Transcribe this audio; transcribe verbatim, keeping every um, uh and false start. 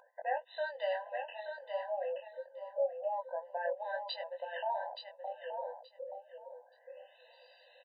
About sundown, about sundown, we walk on by one Timothy, one Timothy, one Timothy.